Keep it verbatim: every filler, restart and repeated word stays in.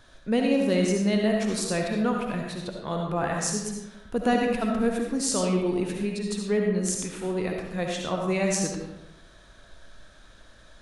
Many of these in their natural state are not acted on by acids, but they become perfectly soluble if heated to redness before the application of the acid.